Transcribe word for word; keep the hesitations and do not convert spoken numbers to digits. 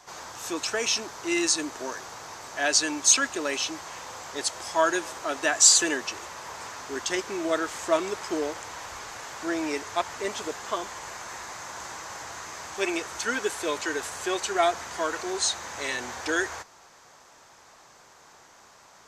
Filtration is important. As in circulation, it's part of, of that synergy. We're taking water from the pool, bringing it up into the pump, putting it through the filter to filter out particles and dirt